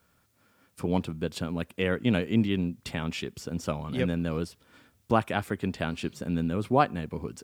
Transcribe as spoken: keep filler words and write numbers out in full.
for want of a better term, like air, you know, Indian townships and so on. Yep. And then there was black African townships, and then there was white neighborhoods.